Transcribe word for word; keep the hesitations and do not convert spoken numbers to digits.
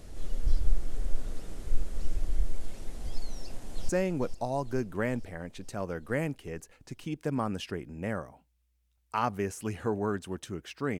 Saying what all good grandparents should tell their grandkids to keep them on the straight and narrow. Obviously, her words were too extreme.